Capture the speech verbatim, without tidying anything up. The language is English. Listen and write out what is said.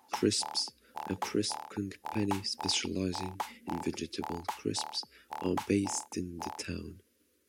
Crisps, a crisp company specializing in vegetable crisps, are based in the town.